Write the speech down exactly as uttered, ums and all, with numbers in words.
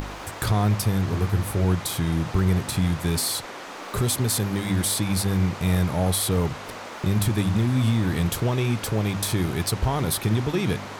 content. We're looking forward to bringing it to you this Christmas and New Year season, and also into the new year in twenty twenty-two. It's upon us. Can you believe it?